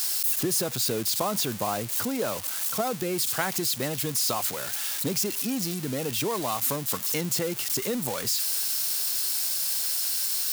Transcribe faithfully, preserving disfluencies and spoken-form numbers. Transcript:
This episode is sponsored by Clio, cloud-based practice management software. Makes it easy to manage your law firm from intake to invoice